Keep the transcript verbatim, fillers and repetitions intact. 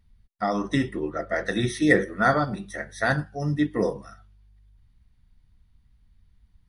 El títol de patrici es donava mitjançant un diploma.